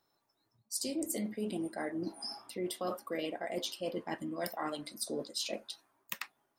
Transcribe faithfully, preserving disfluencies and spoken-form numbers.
Students in pre-kindergarten through twelfth grade are educated by the North Arlington School District.